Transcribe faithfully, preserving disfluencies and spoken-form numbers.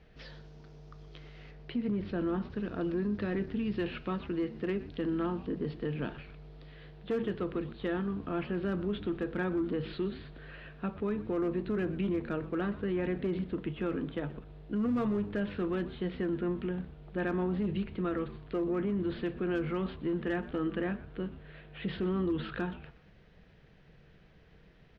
Pivnița noastră adâncă are treizeci și patru de trepte înalte de stejar. George Topârceanu a așezat bustul pe pragul de sus, apoi, cu o lovitură bine calculată, i-a repezit un picior în ceapă. Nu m-am uitat să văd ce se întâmplă, dar am auzit victima rostogolindu-se până jos din treaptă în treaptă și sunând uscat.